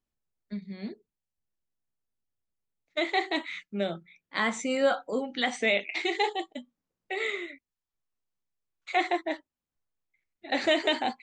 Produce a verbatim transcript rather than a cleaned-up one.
Ujú. No, ha sido un placer.